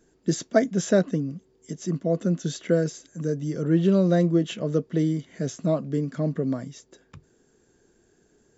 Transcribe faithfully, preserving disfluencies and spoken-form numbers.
Despite the setting, it's important to stress that the original language of the play has not been compromised.